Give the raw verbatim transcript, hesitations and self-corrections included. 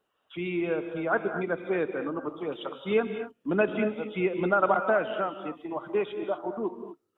في في عده ملفات انا نربط فيها شخصيا من في من أربعة عشر جانفي ألفين وأحد عشر الى حدود